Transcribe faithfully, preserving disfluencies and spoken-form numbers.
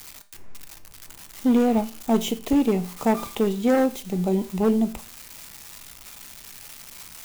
Лера а четыре как кто сделал тебе больно